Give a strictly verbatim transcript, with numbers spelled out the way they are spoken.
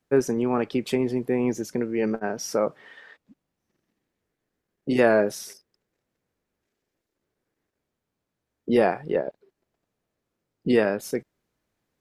and you want to keep changing things, it's going to be a mess. So, yes. Yeah, yeah. Yes.